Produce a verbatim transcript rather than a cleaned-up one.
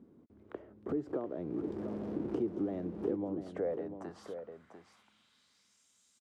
Prescott and Kid Land demonstrated this.